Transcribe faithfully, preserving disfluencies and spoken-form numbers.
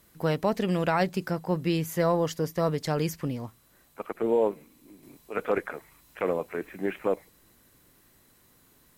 koje je potrebno uraditi kako bi se ovo što ste obećali ispunilo? Dakle, prvo retorika članova predsjedništva,